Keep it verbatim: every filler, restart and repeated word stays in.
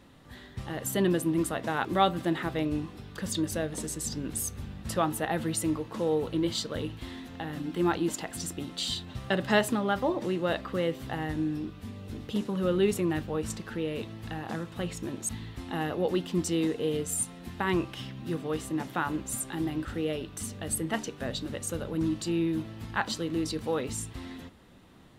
uh, cinemas and things like that, rather than having customer service assistants to answer every single call initially, um, they might use text-to-speech. At a personal level, we work with um, people who are losing their voice to create uh, a replacement. Uh, what we can do is bank your voice in advance and then create a synthetic version of it, so that when you do actually lose your voice,